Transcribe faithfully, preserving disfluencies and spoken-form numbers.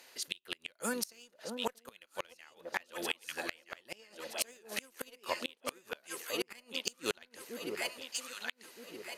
Speakle in your own save. What's going to follow now, as always, is a layer by layer, so feel free to copy it over. And if you would like to, and if you would like to,